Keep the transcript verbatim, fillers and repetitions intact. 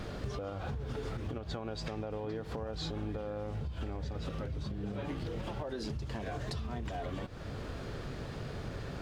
Uh, you know, Tony has done that all year for us, and uh, you know, it's not surprising to see. How hard is it to kind of time that? I mean,